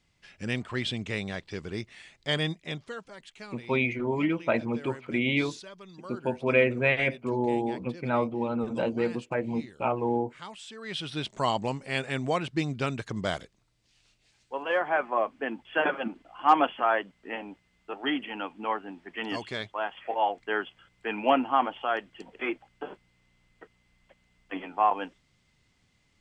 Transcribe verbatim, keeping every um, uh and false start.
An increase in gang activity. And in, in Fairfax County, foi em julho, faz muito frio. Se tu for, por exemplo, no final do ano, em dezembro, faz muito calor. How serious is this problem, and, and what is being done to combat it? Well, there have uh, been seven homicides in the region of Northern Virginia okay. since last fall. There's been one homicide to date involving